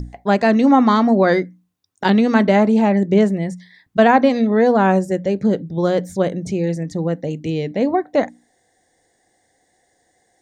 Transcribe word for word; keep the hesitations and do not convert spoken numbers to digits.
Like, I knew my mama worked. I knew my daddy had a business, but I didn't realize that they put blood, sweat, and tears into what they did. They worked their